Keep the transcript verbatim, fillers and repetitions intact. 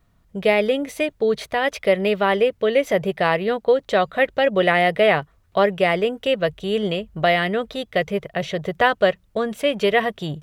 गैलिंग से पूछताछ करने वाले पुलिस अधिकारियों को चौखट पर बुलाया गया, और गैलिंग के वकील ने बयानों की कथित अशुद्धता पर उनसे जिरह की.